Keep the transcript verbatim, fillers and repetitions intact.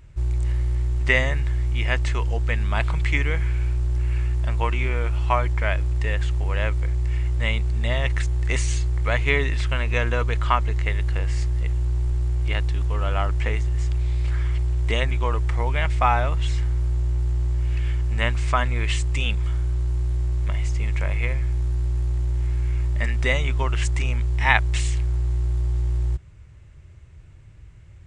Then you have to open My Computer and go to your hard drive, disk, or whatever. Then next, it's right here. It's gonna get a little bit complicated because you have to go to a lot of places. Then you go to Program Files, and then find your Steam. My Steam's right here. And then you go to Steam Apps.